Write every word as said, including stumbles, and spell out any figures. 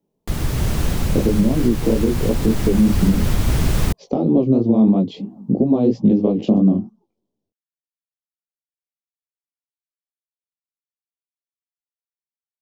Rozwiązuj człowiek opuszczony śmiech. Stal można złamać, guma jest niezwalczona.